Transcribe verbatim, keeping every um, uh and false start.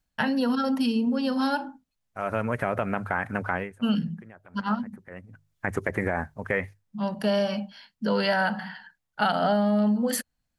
Ăn nhiều hơn thì mua nhiều hơn. Ờ thôi mỗi cháu tầm năm cái, năm cái đi, xong Ừ. rồi cứ nhặt tầm Đó. hai chục cái, hai chục cái chân gà, ok. Ok. Rồi à, ở mua sữa